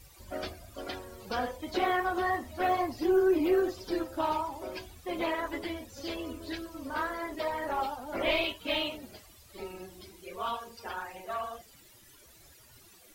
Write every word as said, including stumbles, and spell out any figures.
But the gentlemen friends who used to call, they never did seem to mind at all. They came to you on side off.